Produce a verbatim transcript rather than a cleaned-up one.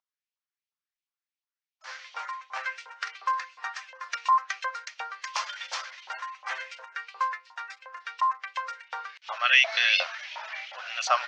हमारा एक साम